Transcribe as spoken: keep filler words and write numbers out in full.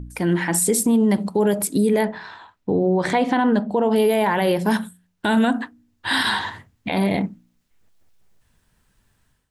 كان محسسني ان الكورة تقيلة، وخايفة انا من الكورة وهي جاية عليا. فاهمة؟ آه،